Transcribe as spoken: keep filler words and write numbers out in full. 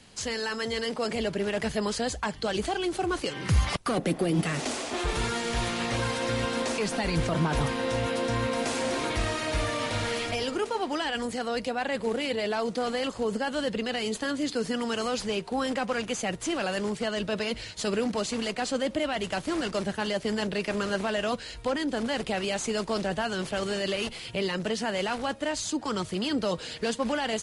En la mañana en Cuenca lo primero que hacemos es actualizar la información. COPE Cuenca. Estar informado. El Grupo Popular ha anunciado hoy que va a recurrir el auto del Juzgado de Primera Instancia, instrucción número dos de Cuenca, por el que se archiva la denuncia del P P sobre un posible caso de prevaricación del concejal de Hacienda Enrique Hernández Valero por entender que había sido contratado en fraude de ley en la empresa del agua tras su conocimiento. Los populares